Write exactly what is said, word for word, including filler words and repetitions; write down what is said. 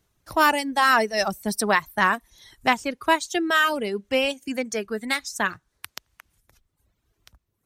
Chwarae'n dda oedd o'i wythnos diwetha, felly'r cwestiwn mawr yw beth fydd yn digwydd nesaf?